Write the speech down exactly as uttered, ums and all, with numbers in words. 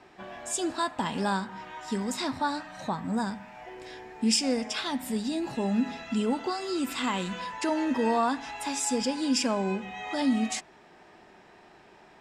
杏花白了，油菜花黄了，于是姹紫嫣红，流光溢彩，中国才写着一首关于